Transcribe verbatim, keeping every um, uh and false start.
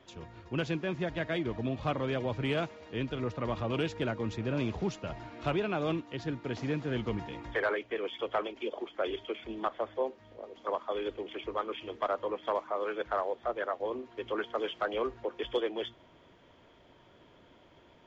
Una sentencia que ha caído como un jarro de agua fría entre los trabajadores que la consideran injusta. Javier Anadón es el presidente del comité. Será leitero, es totalmente injusta y esto es un mazazo a los trabajadores de autobuses urbanos, sino para todos los trabajadores de Zaragoza, de Aragón, de todo el Estado español, porque esto demuestra